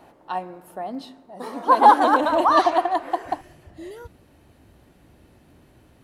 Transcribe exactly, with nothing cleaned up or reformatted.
I'm French. As you can.